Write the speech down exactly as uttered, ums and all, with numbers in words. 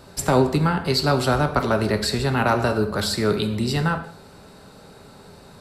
Aquesta última és la usada per la Direcció General d'Educació Indígena